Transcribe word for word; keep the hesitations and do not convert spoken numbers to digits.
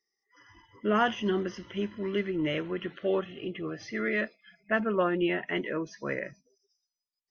Large numbers of people living there were deported into Assyria, Babylonia, and elsewhere.